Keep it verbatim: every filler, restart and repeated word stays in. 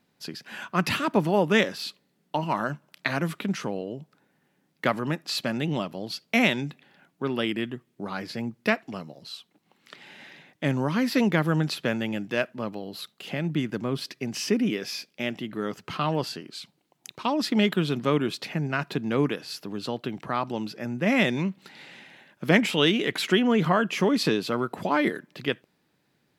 On top of all this are out-of-control government spending levels and related rising debt levels. And rising government spending and debt levels can be the most insidious anti-growth policies. Policymakers and voters tend not to notice the resulting problems, and then, eventually, extremely hard choices are required to get